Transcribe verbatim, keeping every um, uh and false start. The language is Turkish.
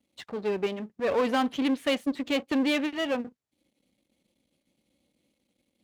Küçük oluyor benim ve o yüzden film sayısını tükettim diyebilirim.